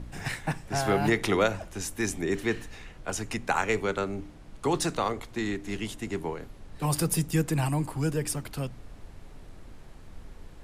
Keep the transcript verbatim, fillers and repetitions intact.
Das war mir klar, dass das nicht wird. Also Gitarre war dann Gott sei Dank die, die richtige Wahl. Du hast ja zitiert den Hanon Kur, der gesagt hat,